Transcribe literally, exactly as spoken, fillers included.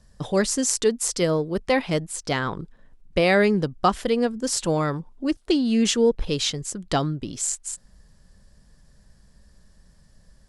The horses stood still with their heads down, bearing the buffeting of the storm with the usual patience of dumb beasts.